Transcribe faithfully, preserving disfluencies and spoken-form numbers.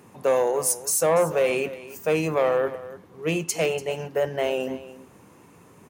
Those surveyed favored retaining the name.